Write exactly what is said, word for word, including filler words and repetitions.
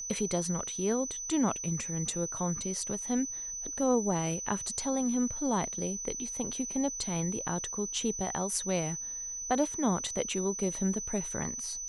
If he does not yield, do not enter into a contest with him, but go away after telling him politely that you think you can obtain the article cheaper elsewhere, but if not, that you will give him the preference.